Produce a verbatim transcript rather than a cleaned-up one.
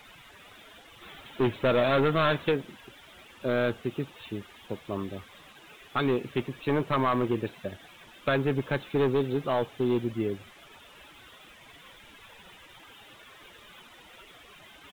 Bilgisayara zaten herkes e, sekiz kişiyiz toplamda. Hani sekiz kişinin tamamı gelirse. Bence birkaç kere veririz, altı yedi diyelim.